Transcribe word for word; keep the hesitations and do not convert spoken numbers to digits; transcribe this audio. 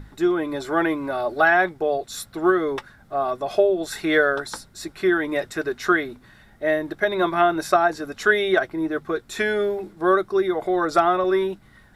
doing is running uh, lag bolts through uh, the holes here, securing it to the tree. And depending upon the size of the tree, I can either put two vertically or horizontally